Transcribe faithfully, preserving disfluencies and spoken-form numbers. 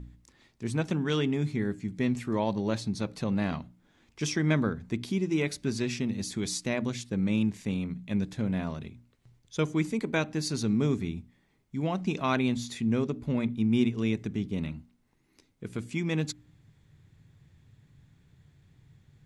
There's nothing really new here if you've been through all the lessons up till now. Just remember, the key to the exposition is to establish the main theme and the tonality. So if we think about this as a movie, you want the audience to know the point immediately at the beginning. If a few minutes